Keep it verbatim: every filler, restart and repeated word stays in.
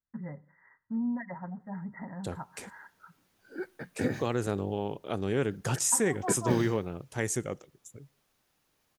で、みんなで話し合うみたいな。じゃあ結構あれです、あの、あのいわゆるガチ勢が集うような体制だったんですね。